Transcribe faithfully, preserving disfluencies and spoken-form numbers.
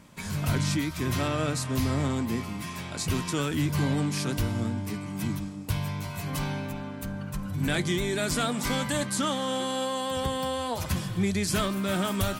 هرچی که هست به من بگو، از دوتایی گم شدن بگو، نگیر ازم خودتو، میریزم به همت